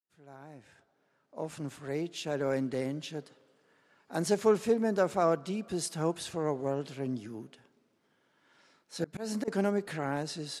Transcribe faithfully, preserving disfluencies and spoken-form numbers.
life, often fragile or endangered, and the fulfillment of our deepest hopes for a world renewed. The present economic crisis